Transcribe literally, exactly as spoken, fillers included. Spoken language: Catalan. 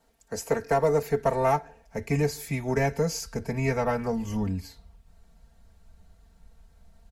Es tractava de fer parlar aquelles figuretes que tenia davant els ulls.